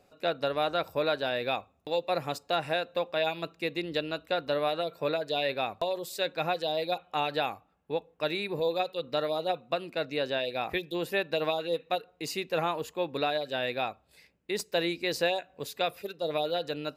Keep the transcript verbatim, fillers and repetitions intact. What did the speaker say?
का दरवाज़ा खोला जाएगा। लोगों पर हंसता है तो क़यामत के दिन जन्नत का दरवाज़ा खोला जाएगा और उससे कहा जाएगा आजा। वो करीब होगा तो दरवाज़ा बंद कर दिया जाएगा, फिर दूसरे दरवाजे पर इसी तरह उसको बुलाया जाएगा। इस तरीके से उसका फिर दरवाज़ा जन्नत